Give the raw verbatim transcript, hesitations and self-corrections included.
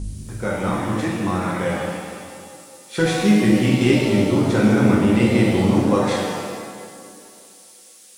करना उचित माना गया। षष्ठी तिथि एक हिंदू चंद्र महीने के दोनों पक्ष